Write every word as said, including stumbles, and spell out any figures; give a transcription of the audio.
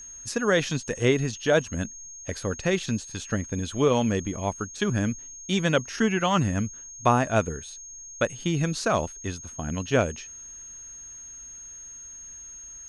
Considerations to aid his judgment, exhortations to strengthen his will may be offered to him, even obtruded on him, by others. But he himself is the final judge.